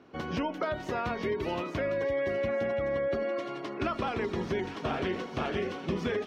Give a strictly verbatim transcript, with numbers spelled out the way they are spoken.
Jou pep sa j'ai pensé. La balle bousée, balle, balle, bousée.